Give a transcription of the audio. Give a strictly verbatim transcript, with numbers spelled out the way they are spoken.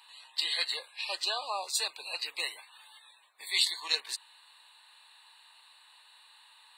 دي حاجه حاجه سامبل، حاجه باهيه، مفيش الكولير بزاف.